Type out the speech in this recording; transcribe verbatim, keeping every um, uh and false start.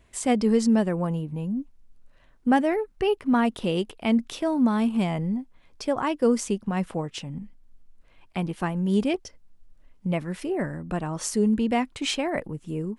said to his mother one evening, "Mother, bake my cake and kill my hen till I go seek my fortune. And if I meet it, never fear, but I'll soon be back to share it with you."